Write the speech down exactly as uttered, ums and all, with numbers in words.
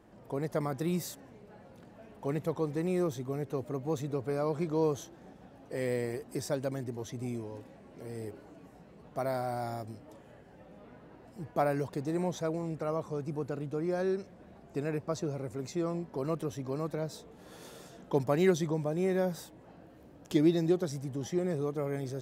Con esta matriz, con estos contenidos y con estos propósitos pedagógicos eh, es altamente positivo. Eh, para, para los que tenemos algún trabajo de tipo territorial, tener espacios de reflexión con otros y con otras, compañeros y compañeras que vienen de otras instituciones, de otras organizaciones.